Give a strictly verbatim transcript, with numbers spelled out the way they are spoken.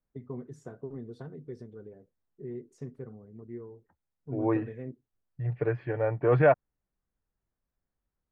y come- está comiendo sano y pues en realidad eh, se enfermó y murió un montón Uy, de gente. impresionante. O sea,